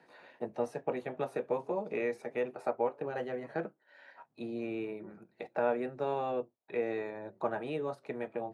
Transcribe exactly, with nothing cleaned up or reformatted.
Entonces, por ejemplo, hace poco eh, saqué el pasaporte para ya viajar y estaba viendo eh, con amigos que me preguntaban